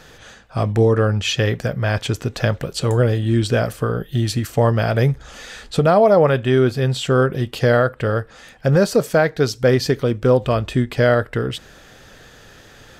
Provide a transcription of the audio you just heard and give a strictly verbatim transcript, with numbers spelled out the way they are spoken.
uh, border and shape that matches the template. So we're going to use that for easy formatting. So now what I want to do is insert a character, and this effect is basically built on two characters.